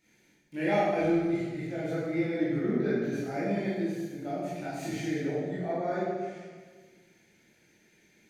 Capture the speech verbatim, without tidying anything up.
Na ja, also ich ich dann sage mehrere Gründe. Das eine ist 'ne ganz klassische Lobbyarbeit.